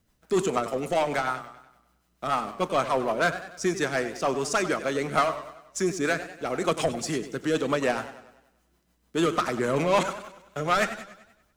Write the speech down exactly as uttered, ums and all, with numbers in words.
都仲係恐慌㗎。啊，不過後來咧先至係受到西洋嘅影響，先至咧由呢個銅錢就變咗做乜嘢啊？變咗做大洋咯，係咪？